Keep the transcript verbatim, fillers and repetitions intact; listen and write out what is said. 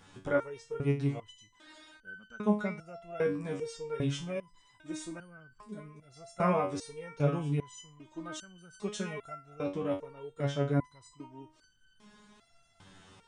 Prawa i Sprawiedliwości. No, taką kandydaturę wysunęliśmy. Wysunęła, została wysunięta również ku naszemu zaskoczeniu kandydatura pana Łukasza Gantka z klubu